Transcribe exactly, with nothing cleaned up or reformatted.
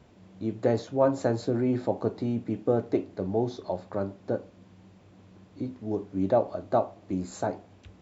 if there's one sensory faculty people take the most of granted it would without a doubt be sight